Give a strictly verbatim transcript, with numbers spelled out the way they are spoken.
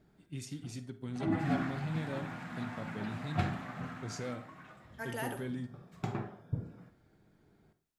Y si, y si te pones a pensar más general, el papel higiénico, o sea, Ah, el claro. papel